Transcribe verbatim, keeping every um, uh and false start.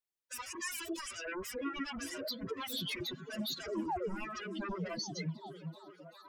The Constitute of French Studies at New York University.